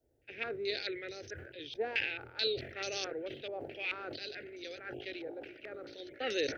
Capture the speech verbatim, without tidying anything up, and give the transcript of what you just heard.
هذه المناطق جاء القرار والتوقعات الأمنية والعسكرية التي كانت تنتظر